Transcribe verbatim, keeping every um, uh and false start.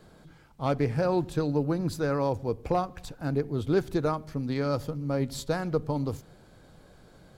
I beheld till the wings thereof were plucked, and it was lifted up from the earth and made stand upon the